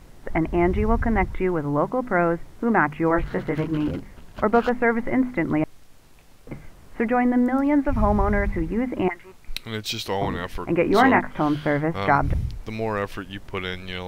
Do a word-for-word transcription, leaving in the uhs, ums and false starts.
and Angie will connect you with local pros who match your specific needs. Or book a service instantly. So join the millions of homeowners who use Angie. And it's just all an effort. And get your so, next home service um, job. The more effort you put in, you know,